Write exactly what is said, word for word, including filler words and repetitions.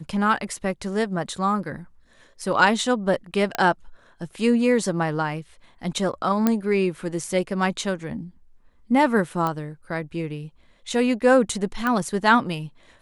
and cannot expect to live much longer. So I shall but give up a few years of my life, and shall only grieve for the sake of my children." "Never, father," cried Beauty, "shall you go to the palace without me,